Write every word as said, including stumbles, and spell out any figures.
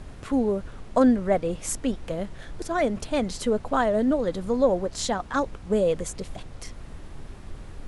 poor, unready speaker, but I intend to acquire a knowledge of the law which shall outweigh this defect.